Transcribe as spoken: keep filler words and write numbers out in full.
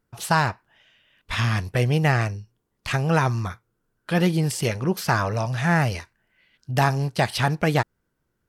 ทราบผ่านไปไม่นานทั้งลำอ่ะก็ได้ยินเสียงลูกสาวร้องไห้อ่ะดังจากชั้นประหยัด